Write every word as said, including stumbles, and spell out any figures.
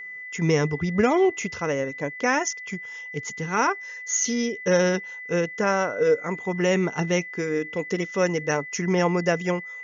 tu mets un bruit blanc, tu travailles avec un casque, tu, et cetera. Si euh, euh, tu as euh, un problème avec euh, ton téléphone, eh ben, tu le mets en mode avion